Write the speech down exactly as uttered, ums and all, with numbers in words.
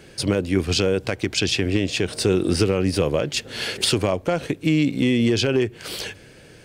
z mediów, że takie przedsięwzięcie chce zrealizować w Suwałkach i jeżeli